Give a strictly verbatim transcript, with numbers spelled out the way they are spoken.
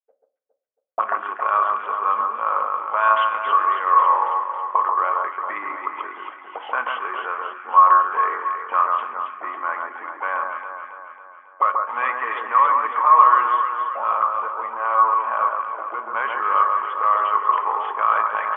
Hundreds of thousands of them, and the vast majority are all photographic B, which is essentially the modern-day Johnson B magnitude band. But in any case, knowing the colors uh, that we now have a good measure of the stars over the whole sky, thanks